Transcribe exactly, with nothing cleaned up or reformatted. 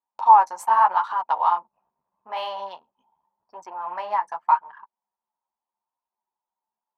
พอจะทราบแล้วค่ะ แต่ว่าไม่ จริง ๆ แล้วไม่อยากจะฟังค่ะ